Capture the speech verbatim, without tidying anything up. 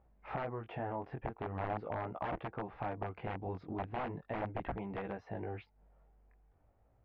Fiber channel typically runs on optical fiber cables within and between data centers.